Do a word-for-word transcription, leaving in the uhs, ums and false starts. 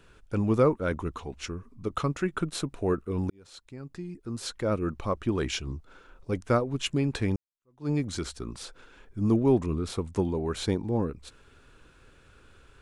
and without agriculture, the country could support only a scanty and scattered population like that which maintained a struggling existence in the wilderness of the lower Saint Lawrence.